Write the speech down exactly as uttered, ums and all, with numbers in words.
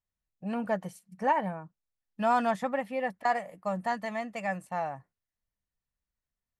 Nunca te... Claro. No, no, yo prefiero estar constantemente cansada.